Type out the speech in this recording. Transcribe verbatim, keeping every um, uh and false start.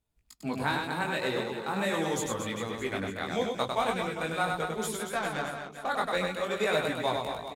Mutta hän, hän, ei ollut, hän ei ollut uskonut niin kuin pitänytkään. Mutta pari minuutin lähtöä, kun se oli täynnä, takapenkki oli vieläkin vapaa.